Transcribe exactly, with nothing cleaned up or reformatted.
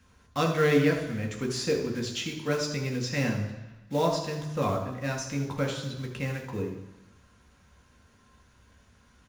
Andrei Yefimych would sit with his cheek resting in his hand, lost in thought and asking questions mechanically.